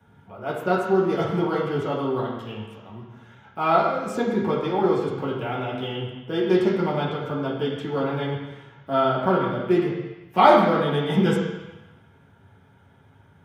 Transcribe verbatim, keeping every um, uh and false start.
Well, that's that's where the, the Rangers' other run came from. Uh, simply put, the Orioles just put it down that game. They, they took the momentum from that big two-run inning, uh, pardon me, that big five-run inning in this